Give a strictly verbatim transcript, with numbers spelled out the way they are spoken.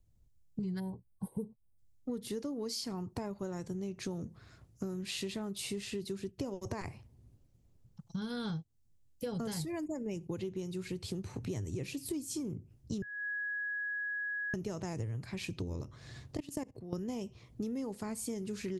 你呢？我觉得我想带回来的那种，嗯，时尚趋势就是吊带。啊，吊呃，带。虽然在美国这边就是挺普遍的，也是最近穿吊带的人开始多了，但是在国内，你没有发现就是